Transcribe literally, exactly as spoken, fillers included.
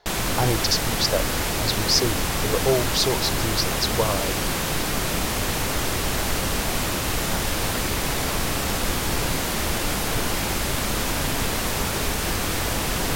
Any disputes though, as we'll see, there were all sorts of reasons why